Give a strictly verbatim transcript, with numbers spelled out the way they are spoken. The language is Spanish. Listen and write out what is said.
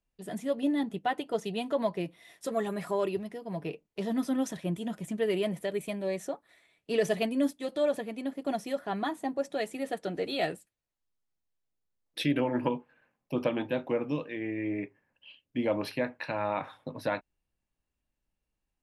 Pues han sido bien antipáticos y bien como que somos lo mejor. Yo me quedo como que esos no son los argentinos que siempre deberían de estar diciendo eso. Y los argentinos, yo todos los argentinos que he conocido jamás se han puesto a decir esas tonterías. Sí, no, no, no, totalmente de acuerdo. Eh, digamos que acá, o sea,